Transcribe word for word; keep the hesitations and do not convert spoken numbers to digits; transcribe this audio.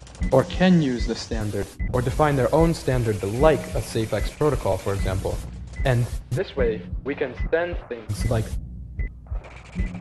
or can use the standard, or define their own standard like a SafeX protocol, for example. And this way, we can send things like